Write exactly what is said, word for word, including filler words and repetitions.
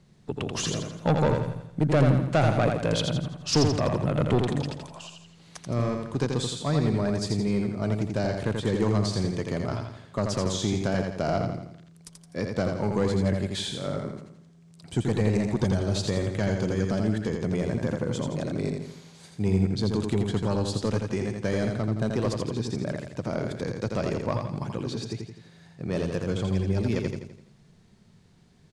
vaikutuksia. Onko, miten tähän väitteeseen suhtaudut näiden tutkimusten valossa? Kuten tuossa aiemmin mainitsin, niin ainakin tämä Krebs ja Johanssenin tekemä katsaus siitä, että, että onko esimerkiksi psykedeelien, kuten L S D:n käytöllä jotain yhteyttä mielenterveysongelmiin, niin sen tutkimuksen valossa todettiin, että ei ainakaan mitään tilastollisesti merkittävää yhteyttä tai jopa mahdollisesti mielenterveysongelmia lievittää.